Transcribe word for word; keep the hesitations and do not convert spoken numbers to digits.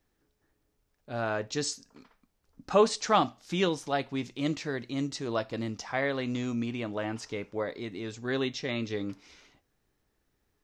uh, just post-Trump feels like we've entered into like an entirely new media landscape where it is really changing